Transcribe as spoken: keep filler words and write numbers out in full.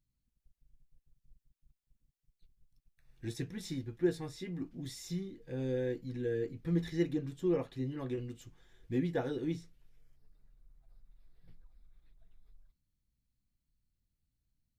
Je sais plus s'il peut plus être sensible ou si euh, il, euh, il peut maîtriser le genjutsu alors qu'il est nul en genjutsu. Mais oui, t'as raison, oui.